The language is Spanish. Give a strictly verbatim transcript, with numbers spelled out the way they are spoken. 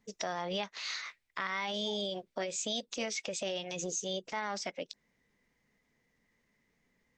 y todavía hay pues sitios que se necesita o se requiere